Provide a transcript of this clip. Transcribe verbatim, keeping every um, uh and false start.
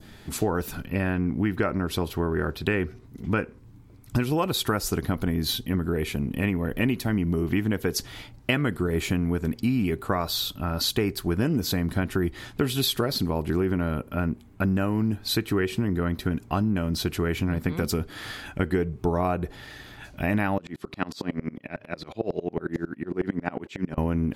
forth, and we've gotten ourselves to where we are today. But there's a lot of stress that accompanies immigration anywhere, anytime you move, even if it's emigration with an E across uh, states within the same country, there's just stress involved. You're leaving a, an, a known situation and going to an unknown situation. And I think mm-hmm. that's a, a good broad analogy for counseling as a whole, where you're you're leaving that which you know and